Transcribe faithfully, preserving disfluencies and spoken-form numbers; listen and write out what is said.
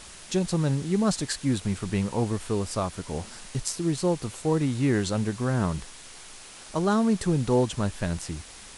Gentlemen, you must excuse me for being over-philosophical. It's the result of forty years underground. Allow me to indulge my fancy.